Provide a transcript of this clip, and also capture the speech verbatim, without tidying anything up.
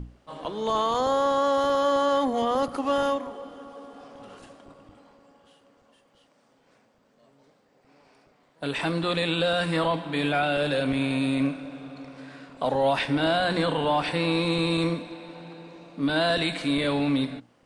الله أكبر. الحمد لله رب العالمين الرحمن الرحيم مالك يوم الدين